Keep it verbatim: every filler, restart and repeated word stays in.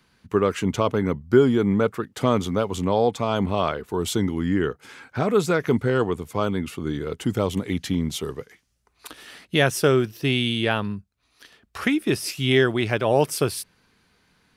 production topping a billion metric tons, and that was an all-time high for a single year. How does that compare with the findings for the uh, two thousand eighteen survey? Yeah, so the um, previous year we had also